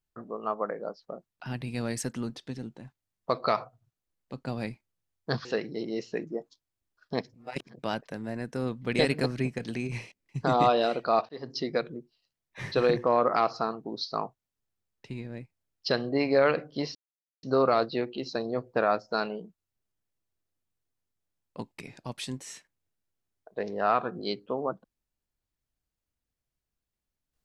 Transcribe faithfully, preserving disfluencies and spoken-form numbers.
बोलना पड़ेगा इस बार। हाँ ठीक है भाई, सतलुज पे चलते हैं। पक्का। पक्का भाई। सही है, ये सही है। भाई बात है, मैंने तो बढ़िया रिकवरी कर ली। हाँ यार, काफी अच्छी कर ली। चलो एक और आसान पूछता हूँ। ठीक है भाई। चंडीगढ़ किस दो राज्यों की संयुक्त राजधानी है? Okay, options. अरे यार, ये तो